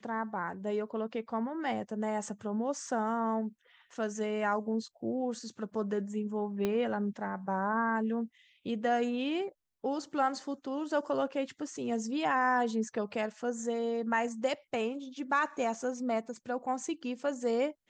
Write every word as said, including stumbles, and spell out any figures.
trabalho. Daí eu coloquei como meta, né, essa promoção, fazer alguns cursos para poder desenvolver lá no trabalho. E daí os planos futuros eu coloquei tipo assim, as viagens que eu quero fazer, mas depende de bater essas metas para eu conseguir fazer